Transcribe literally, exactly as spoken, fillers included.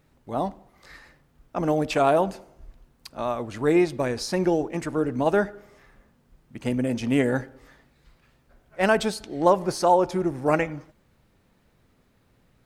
Well, I'm an only child. Uh, I was raised by a single introverted mother, became an engineer, and I just love the solitude of running